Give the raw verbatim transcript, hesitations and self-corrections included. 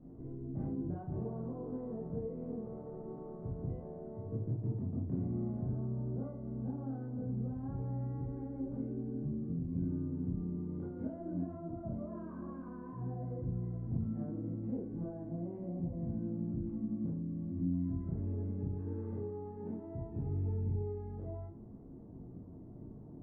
Not one more minute, baby. Tough time to drive. Turn down the lights and take my hand.